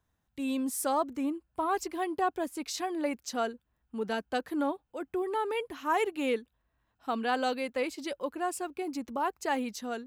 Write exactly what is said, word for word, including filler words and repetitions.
Team सब दिन पाँच घण्टा प्रशिक्षण लैत छल मुदा तखनहु ओ टूर्नामेंट हारि गेल। हमरा लगैत अछि जे ओकरा सभकेँ जीतबाक चाही छल।